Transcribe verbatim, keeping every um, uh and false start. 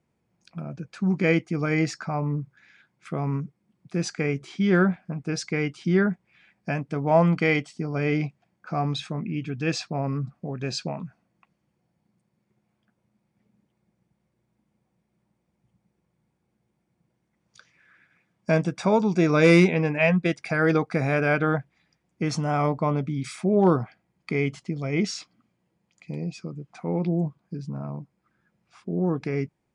Uh, the two gate delays come from this gate here and this gate here, and the one gate delay comes from either this one or this one. And the total delay in an n bit carry look ahead adder is now going to be four gate delays. Okay, so the total is now four gate